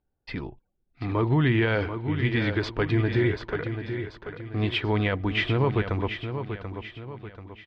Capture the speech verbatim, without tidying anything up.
Тил. Могу ли я Могу ли видеть я господина директора? Ничего необычного в этом вопросе.